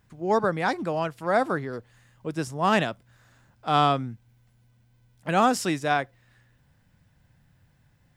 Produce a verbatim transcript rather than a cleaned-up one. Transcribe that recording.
Schwarber. I mean, I can go on forever here with this lineup. Um, and honestly, Zach,